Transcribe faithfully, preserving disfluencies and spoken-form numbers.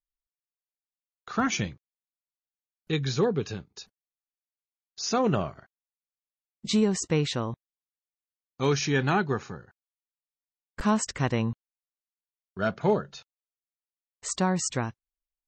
Crushing. Exorbitant. Sonar. Geospatial. Oceanographer. Cost-cutting. Rapport. Starstruck.